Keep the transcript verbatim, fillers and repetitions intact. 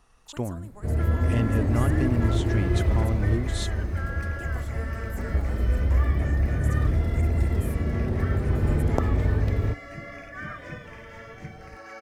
storm and have not been in the streets crawling loose.